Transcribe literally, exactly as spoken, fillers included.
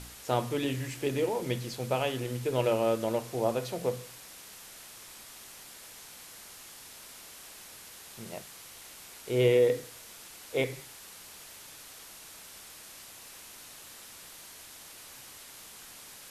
C'est un peu les juges fédéraux, mais qui sont pareil, limités dans leur, euh, dans leur pouvoir d'action, quoi. Génial. Et, et